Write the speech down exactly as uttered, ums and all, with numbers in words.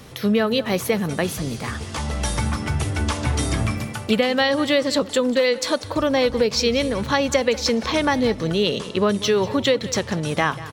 두 명이 발생한 바 있습니다. 이달 말 호주에서 접종될 첫 코로나십구 백신인 화이자 백신 팔만 회분이 이번 주 호주에 도착합니다.